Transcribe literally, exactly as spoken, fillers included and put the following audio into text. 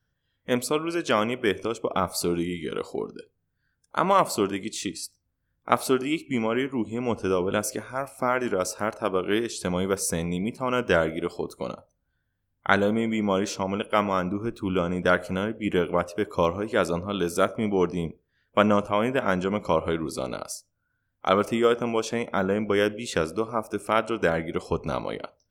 امسال روز جهانی بهداشت با افسردگی گره خورده. اما افسردگی چیست؟ افسردگی یک بیماری روحی متداول است که هر فردی را از هر طبقه اجتماعی و سنی میتواند درگیر خود کند. علائم این بیماری شامل غم و اندوه طولانی در کنار بی‌رغبتی به کارهایی که از آنها لذت می‌بردیم و ناتوانی در انجام کارهای روزانه است. البته یادتان باشه این علائم باید بیش از دو هفته فرد را درگیر خود نماید.